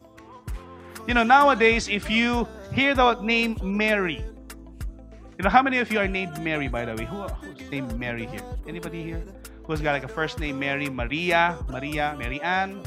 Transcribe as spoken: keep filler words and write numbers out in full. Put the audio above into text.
You know, nowadays, if you hear the name Mary, you know, how many of you are named Mary, by the way? Who, who's named Mary here? Anybody here? Who's got like a first name Mary? Maria, Maria, Mary Ann,